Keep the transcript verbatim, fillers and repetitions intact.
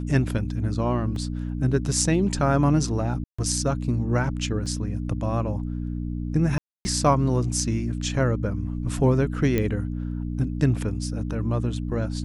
infant in his arms, and at the same time on his lap was sucking rapturously at the bottle. In the happy somnolency of cherubim before their Creator, and infants at their mother's breast.